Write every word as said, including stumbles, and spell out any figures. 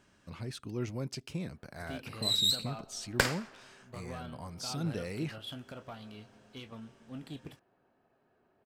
And high schoolers went to camp at Crossings Camp at Cedarmore, and on Sunday,